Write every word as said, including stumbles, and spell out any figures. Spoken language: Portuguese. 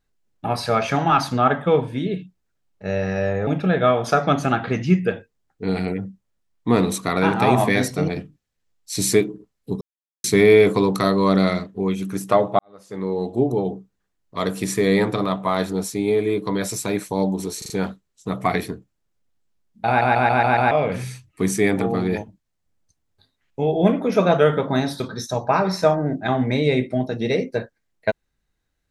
Nossa, eu achei o máximo. Na hora que eu vi, é muito legal. Sabe quando você não acredita? Aham. Mano, os caras devem estar Ah, em ó, festa, pensei. velho. Se você, você colocar agora hoje Crystal Palace no Google, a hora que você entra na página assim, ele começa a sair fogos assim, ó, na página. Ah, ué. Depois você entra pra ver. o, o único jogador que eu conheço do Crystal Palace é um, é um meia e ponta direita,